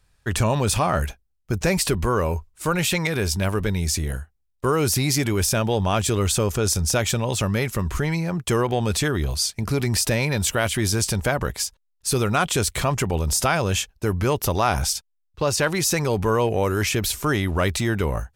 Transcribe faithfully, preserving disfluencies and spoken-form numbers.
Home was hard, but thanks to Burrow, furnishing it has never been easier. Burrow's easy-to-assemble modular sofas and sectionals are made from premium, durable materials, including stain and scratch-resistant fabrics. So they're not just comfortable and stylish, they're built to last. Plus, every single Burrow order ships free right to your door.